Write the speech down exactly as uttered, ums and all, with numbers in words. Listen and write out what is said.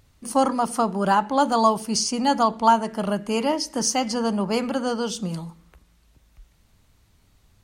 Informe favorable de l'Oficina del Pla de Carreteres de setze de novembre de dos mil.